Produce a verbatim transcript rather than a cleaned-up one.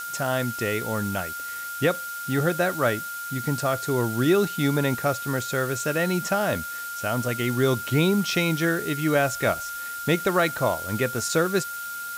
time, day or night. Yep, you heard that right. You can talk to a real human in customer service at any time. Sounds like a real game changer if you ask us. Make the right call and get the service